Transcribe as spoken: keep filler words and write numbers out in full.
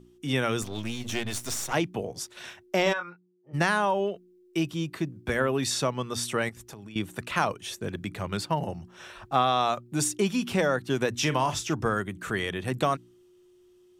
you know, his legion, his disciples. And now Iggy could barely summon the strength to leave the couch that had become his home. Uh, this Iggy character that Jim Osterberg had created had gone